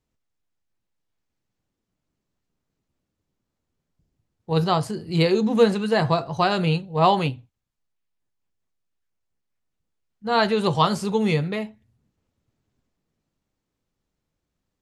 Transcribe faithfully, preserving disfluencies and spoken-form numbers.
我知道是也有一部分是不是在怀怀俄明 （Wyoming）？那就是黄石公园呗。